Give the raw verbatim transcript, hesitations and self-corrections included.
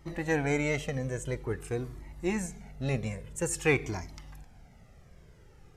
temperature variation in this liquid film is linear, it is a straight line.